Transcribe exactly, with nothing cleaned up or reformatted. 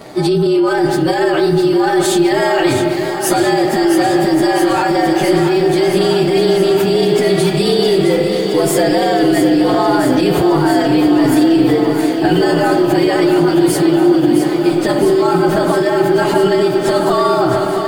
وأتباعه وأشياعه صلاة لا تزال على كر الجديدين في تجديد وسلاما يرادفها بالمزيد. أما بعد فيا أيها المسلمون اتقوا الله فقد أفلح من اتقاه